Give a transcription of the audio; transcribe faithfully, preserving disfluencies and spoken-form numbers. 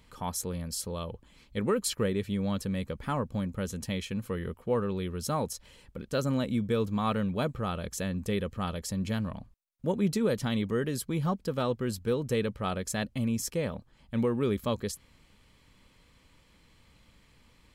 costly and slow. It works great if you want to make a PowerPoint presentation for your quarterly results, but it doesn't let you build modern web products and data products in general. What we do at Tinybird is we help developers build data products at any scale, and we're really focused